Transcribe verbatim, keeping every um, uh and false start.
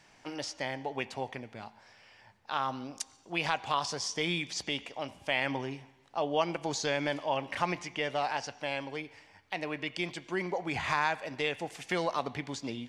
understand what we're talking about. Um, we had Pastor Steve speak on family, a wonderful sermon on coming together as a family, and then we begin to bring what we have and therefore fulfill other people's needs.